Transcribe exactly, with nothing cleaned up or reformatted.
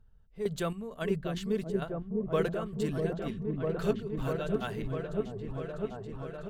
हे जम्मू आणि काश्मीरच्या बडगाम जिल्ह्यातील खग भागात आहे.